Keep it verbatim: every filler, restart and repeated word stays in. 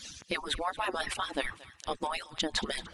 It was worn by my father, a loyal gentleman.